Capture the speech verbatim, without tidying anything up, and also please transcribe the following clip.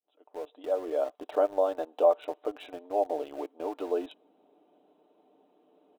across the area. The tram line and docks are functioning normally with no delays.